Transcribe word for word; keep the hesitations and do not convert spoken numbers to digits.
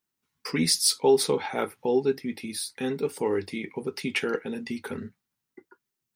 Priests also have all the duties and authority of a teacher and a deacon.